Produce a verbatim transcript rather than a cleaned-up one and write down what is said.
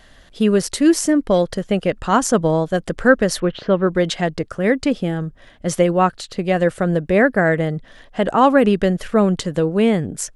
He was too simple to think it possible that the purpose which Silverbridge had declared to him as they walked together from the Bear Garden had already been thrown to the winds.